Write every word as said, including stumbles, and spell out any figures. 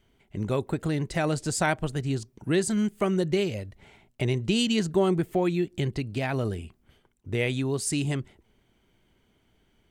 And go quickly and tell his disciples that he is risen from the dead, and indeed he is going before you into Galilee. There you will see him.